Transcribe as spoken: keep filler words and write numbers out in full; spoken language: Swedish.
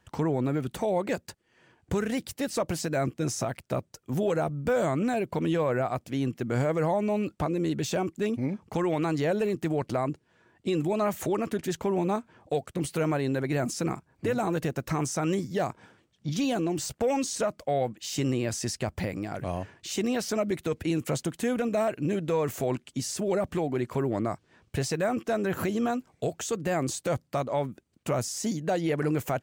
corona överhuvudtaget. På riktigt så har presidenten sagt att våra böner kommer göra att vi inte behöver ha någon pandemibekämpning. Mm. Coronan gäller inte i vårt land. Invånarna får naturligtvis corona och de strömmar in över gränserna. Det mm. landet heter Tanzania. Genomsponsrat av kinesiska pengar. Ja. Kineserna har byggt upp infrastrukturen där. Nu dör folk i svåra plågor i corona. Presidenten, regimen, också den stöttad av tror jag, Sida ger väl ungefär